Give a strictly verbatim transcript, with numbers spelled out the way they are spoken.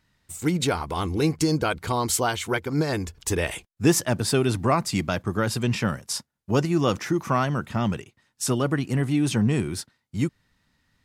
Free job on linkedin.com slash recommend today. This episode is brought to you by Progressive Insurance. Whether you love true crime or comedy, celebrity interviews or news, you